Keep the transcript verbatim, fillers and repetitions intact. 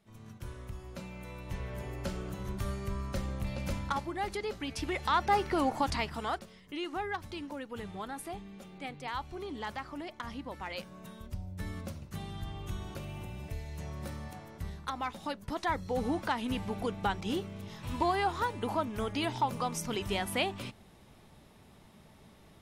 আপোনাৰ যদি পৃথিৱীৰ আটাইতকৈ ওখ ঠাইখনত ৰিভাৰ ৰাফটিং কৰিবলৈ মন আছে তেন্তে আপুনি লাডাখলৈ আহিব পাৰে আমাৰ সভ্যতাৰ বহু কাহিনী বুকুত বান্ধি বৈ অহা দুখন নদীৰ সংগমস্থলীতে আছে